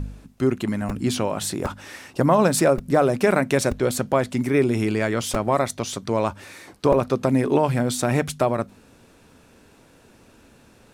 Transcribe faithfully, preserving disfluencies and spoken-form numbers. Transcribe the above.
pyrkiminen on iso asia. Ja mä olen siellä jälleen kerran kesätyössä, paiskin grillihiiliä jossain varastossa tuolla, tuolla tota niin, Lohjan jossain Hepstavarat